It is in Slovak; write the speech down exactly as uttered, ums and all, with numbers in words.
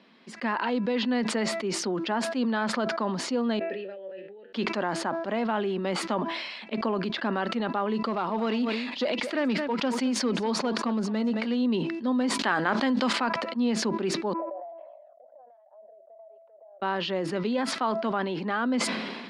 Aj bežné cesty sú častým následkom silnej prívalovej búrky, ktorá sa prevalí mestom. Ekologička Martina Pavlíková hovorí, že extrémy v počasí sú dôsledkom zmeny klímy, no mestá na tento fakt nie sú prispôsobené. Že z vyasfaltovaných námestí